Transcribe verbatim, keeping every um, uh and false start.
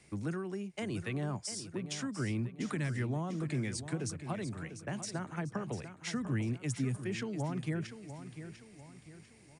literally anything else. With TruGreen, you can have your lawn looking as good as a putting green. That's not hyperbole. TruGreen is the official lawn care